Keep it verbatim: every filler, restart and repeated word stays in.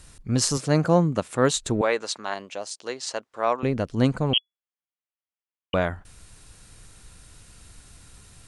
Missus Lincoln, the first to weigh this man justly, said proudly that Lincoln where